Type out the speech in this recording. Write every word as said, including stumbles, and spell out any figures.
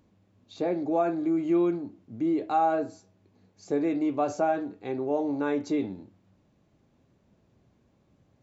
Shangguan Liuyun B R Sreenivasan and Wong Nai Chin